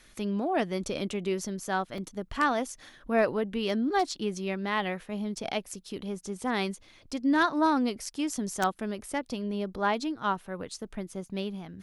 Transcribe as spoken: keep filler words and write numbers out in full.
nothing more than to introduce himself into the palace, where it would be a much easier matter for him to execute his designs, did not long excuse himself from accepting the obliging offer which the princess made him.